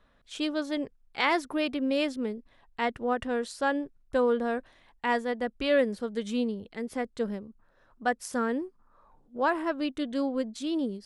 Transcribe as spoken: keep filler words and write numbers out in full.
She was in as great amazement at what her son told her as at the appearance of the genie, and said to him, "But, son, what have we to do with genies?